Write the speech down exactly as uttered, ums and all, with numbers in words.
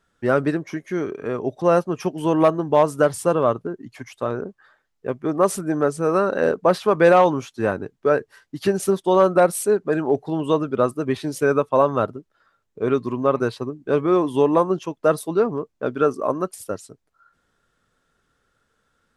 Yani benim çünkü e, okul hayatımda çok zorlandığım bazı dersler vardı. iki üç tane. Ya böyle nasıl diyeyim mesela e, başıma bela olmuştu yani. Ben ikinci sınıfta olan dersi benim okulum uzadı biraz da beşinci senede falan verdim. Öyle durumlar da yaşadım. Yani böyle zorlandığın çok ders oluyor mu? Ya biraz anlat istersen.